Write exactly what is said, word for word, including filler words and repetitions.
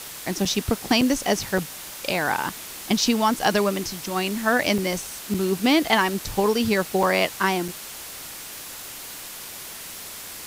And so she proclaimed this as her era. And she wants other women to join her in this movement. And I'm totally here for it. I am